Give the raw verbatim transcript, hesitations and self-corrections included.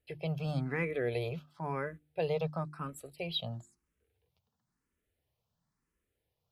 to convene regularly for political consultations.